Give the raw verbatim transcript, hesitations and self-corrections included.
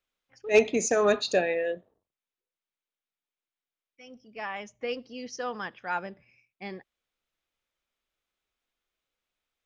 Thank you so much, Diane. Thank you, guys. Thank you so much, Robin. And